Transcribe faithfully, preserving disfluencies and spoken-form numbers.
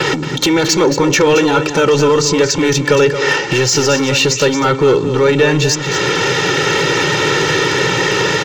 tím, jak jsme ukončovali nějaký ten rozhovor s ní, tak jsme jí říkali, že se za ní ještě stavíme jako druhý den, že